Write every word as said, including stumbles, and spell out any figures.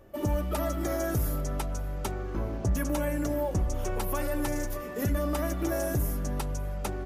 More badness. The boy know violate in my place.